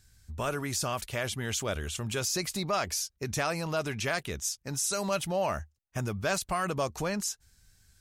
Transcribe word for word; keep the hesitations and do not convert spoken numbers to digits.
Buttery soft cashmere sweaters from just sixty bucks, Italian leather jackets, and so much more. And the best part about Quince,